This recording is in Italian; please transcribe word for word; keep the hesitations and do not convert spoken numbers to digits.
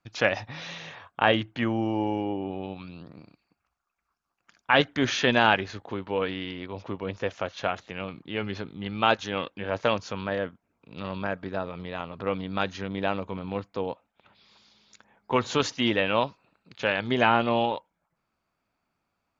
Cioè, hai più, mh, hai più scenari su cui puoi, con cui puoi interfacciarti, no? Io mi, so- mi immagino, in realtà non sono mai, non ho mai abitato a Milano, però mi immagino Milano come molto col suo stile, no? Cioè, a Milano